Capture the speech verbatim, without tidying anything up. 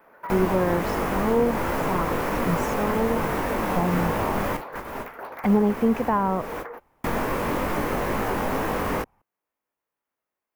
We were so soft and so vulnerable. And then I think about